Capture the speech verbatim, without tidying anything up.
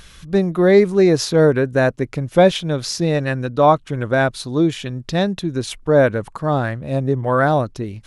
been gravely asserted that the confession of sin and the doctrine of absolution tend to the spread of crime and immorality.